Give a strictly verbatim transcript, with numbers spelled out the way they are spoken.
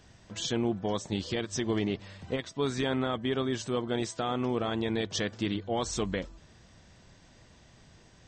u Bosni i Hercegovini. Eksplozija na biralištu u Afganistanu, ranjene četiri osobe.